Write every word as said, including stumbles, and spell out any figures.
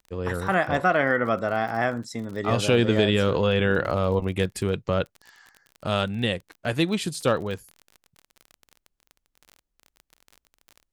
later. I thought I, I thought I heard about that. I, I haven't seen the video. I'll show you the video later uh, when we get to it. But uh, Nick, I think we should start with